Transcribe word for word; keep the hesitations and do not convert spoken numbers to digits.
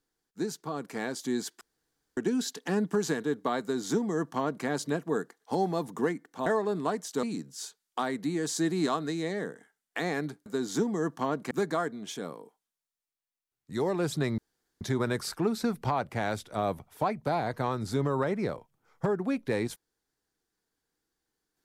This podcast is produced and presented by the Zoomer Podcast Network, home of great Carolyn Lightstone's Idea City on the Air, and the Zoomer Podcast, The Garden Show. You're listening to an exclusive podcast of Fight Back on Zoomer Radio, heard weekdays